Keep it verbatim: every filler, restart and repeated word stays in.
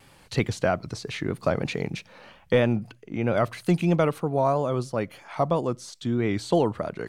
take a stab at this issue of climate change. And, you know, after thinking about it for a while, I was like, how about let's do a solar project?